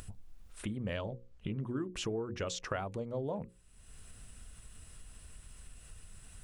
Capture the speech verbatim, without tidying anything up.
female, in groups or just traveling alone.